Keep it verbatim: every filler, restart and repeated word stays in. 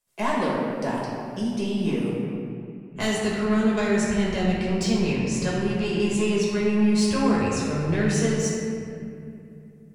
Adler dot E D U. As the coronavirus pandemic continues, W B E Z is bringing you stories from nurses,